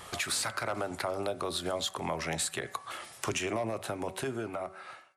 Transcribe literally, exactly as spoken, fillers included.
sakramentalnego związku małżeńskiego. Podzielono te motywy na